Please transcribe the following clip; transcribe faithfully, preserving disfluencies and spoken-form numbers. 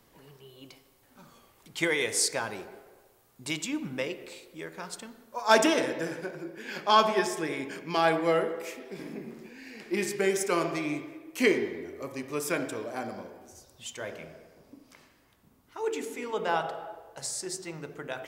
we need. Curious, Scotty. Did you make your costume? Oh, I did. Obviously, my work is based on the king of the placental animals. Striking. How would you feel about assisting the production